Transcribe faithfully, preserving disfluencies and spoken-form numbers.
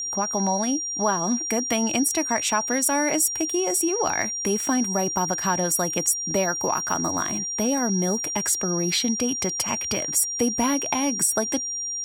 Guacamole? Well, good thing Instacart shoppers are as picky as you are. They find ripe avocados like it's their guac on the line. They are milk expiration date detectives. They bag eggs like the